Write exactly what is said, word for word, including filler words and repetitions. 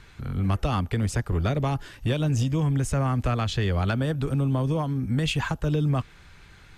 المطاعم كانوا يسكروا الأربعة، يلا نزيدوهم للسبعة متاع العشية، وعلى ما يبدو أنه الموضوع ماشي حتى للمق